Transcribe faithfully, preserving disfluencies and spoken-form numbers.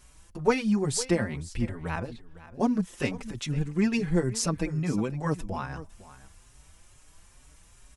The way you were staring, Peter Rabbit, one would think that you had really heard something new and worthwhile.